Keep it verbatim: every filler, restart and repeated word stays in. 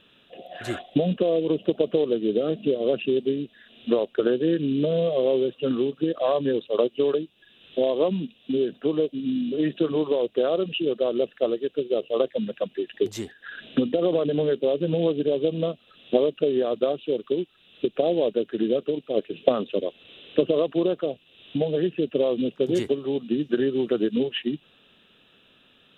مونږ ته ورته پته لګیدا چې هغه شی دی ډراپ کړی دی نو هغه ویسټرن روټ کې عام یو سړک جوړي او هغه ټول ایسټرن روټ او تیارم شي او دا لس کاله کې تر دا سړک هم کمپلیټ کړي نو دا باندې موږ اعتراض نو وزیر اعظم نه هغه ته یاداش ورکو چې تا وعده کړی دا ټول پاکستان سره تاسو هغه پوره کا موږ هیڅ اعتراض نه کوي بل روټ دی درې روټ دی نو شي